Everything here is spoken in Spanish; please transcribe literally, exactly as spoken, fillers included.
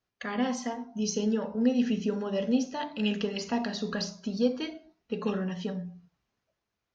Carasa diseñó un edificio modernista en el que destaca su castillete de coronación.